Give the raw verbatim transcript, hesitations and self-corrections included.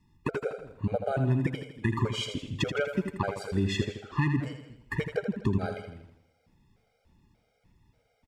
ꯃꯄꯥꯟꯂꯣꯝꯗꯒꯤ ꯑꯩꯈꯣꯏꯒꯤ geographic isolation ꯍꯥꯏꯕꯗꯤ ꯈꯤꯇꯪ ꯇꯣꯉꯥꯜꯂꯤ꯫